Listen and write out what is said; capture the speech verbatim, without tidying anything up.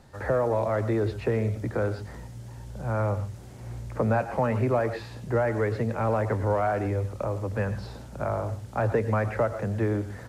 Parallel ideas change because uh, from that point, he likes drag racing. I like a variety of, of events. Uh, I think my truck can do